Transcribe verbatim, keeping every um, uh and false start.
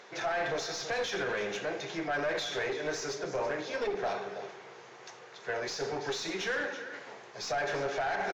tied to a suspension arrangement to keep my legs straight and assist the bone in healing properly. It's a fairly simple procedure, aside from the fact that